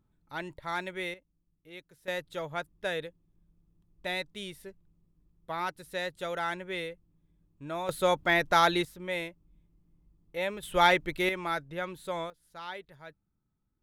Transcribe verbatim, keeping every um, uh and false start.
अन्ठानबे, एक सए चौहत्तरि, तैंतीस, पाँच सए चौरानबे, नओ सए पैंतालीसमे एम स्वाइप के माध्यमसँ साठि ह